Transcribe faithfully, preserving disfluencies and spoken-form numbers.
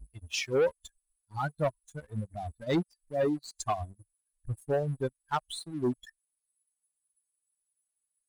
In short, our doctor, in about eight days' time, performed an absolute